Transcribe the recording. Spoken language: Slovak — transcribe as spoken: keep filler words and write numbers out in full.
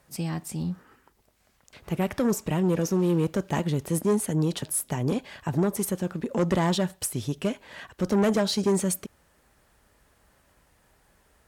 asociácií. Tak ak tomu správne rozumiem, je to tak, že cez deň sa niečo stane a v noci sa to akoby odráža v psychike a potom na ďalší deň sa stane.